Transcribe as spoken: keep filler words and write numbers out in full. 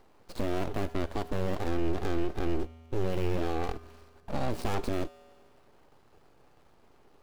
So that's my coffee and, and, and really uh, uh, start to